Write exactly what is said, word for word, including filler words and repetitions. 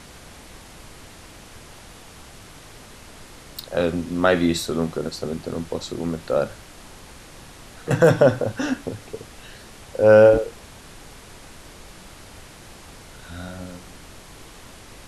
Eh, mai visto, dunque onestamente non posso commentare. Ok. Eh,